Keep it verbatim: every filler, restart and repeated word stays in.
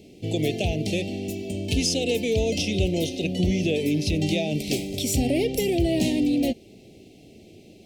Come tante, chi sarebbe oggi la nostra guida e insegnante? Chi sarebbero le anime